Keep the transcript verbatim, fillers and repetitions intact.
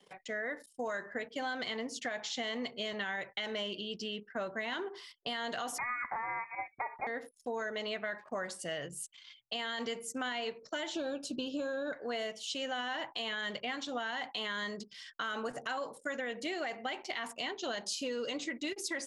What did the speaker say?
Director for Curriculum and Instruction in our M A E D program, and also for many of our courses. And it's my pleasure to be here with Sheila and Angela. And um, without further ado, I'd like to ask Angela to introduce herself